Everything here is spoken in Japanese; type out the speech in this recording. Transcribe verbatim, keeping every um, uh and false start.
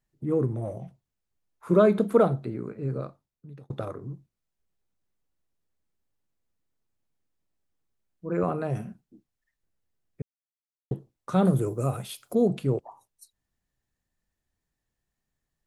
夜も、フライトプランっていう映画見たことある？これはね、彼女が飛行機を